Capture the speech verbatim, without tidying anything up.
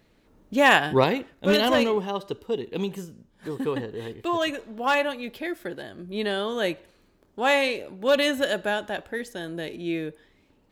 Yeah. Right? I mean, I don't like, know how else to put it. I mean, because... Oh, go ahead. But, like, why don't you care for them? You know? Like, why... What is it about that person that you...